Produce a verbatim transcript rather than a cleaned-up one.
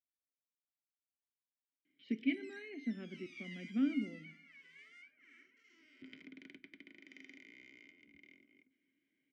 Se kinne my en se hawwe dit fan my dwaan wol.